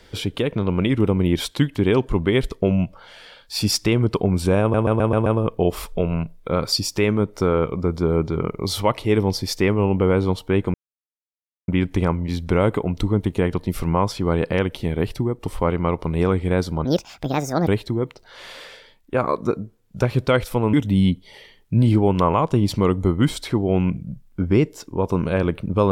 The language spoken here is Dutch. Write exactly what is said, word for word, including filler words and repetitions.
Als je kijkt naar de manier hoe dat men hier structureel probeert om systemen te omzeilen of om uh, systemen te, de, de, de zwakheden van systemen, om bij wijze van spreken, om die te gaan misbruiken om toegang te krijgen tot informatie waar je eigenlijk geen recht toe hebt, of waar je maar op een hele grijze manier recht toe hebt. Ja, de, dat getuigt van een uur die niet gewoon nalatig is, maar ook bewust gewoon weet wat hem eigenlijk wel